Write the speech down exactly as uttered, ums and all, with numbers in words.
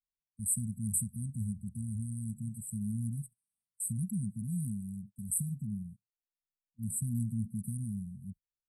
acerca de cuántos diputados hay, cuántos senadores, sino que me quería presentar no solamente explicar